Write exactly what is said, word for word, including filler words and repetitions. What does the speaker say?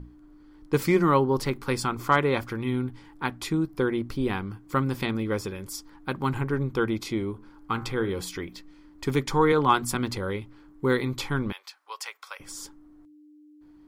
The funeral will take place on Friday afternoon at two thirty p.m. from the family residence at one thirty-two Ontario Street to Victoria Lawn Cemetery, where interment will take place.